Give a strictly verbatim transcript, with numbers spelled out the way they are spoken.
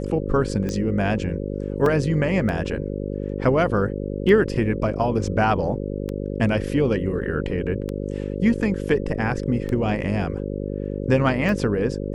faithful person as you imagine, or as you may imagine. However, irritated by all this babble, and I feel that you are irritated, you think fit to ask me who I am. Then my answer is,